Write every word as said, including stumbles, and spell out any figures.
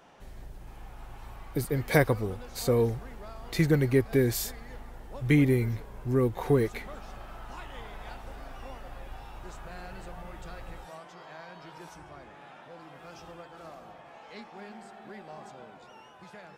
is impeccable. So T's going to get this beating real quick. This man is a Muay Thai kickboxer and jiu-jitsu fighter, holding a professional record of eight wins, three losses. He stands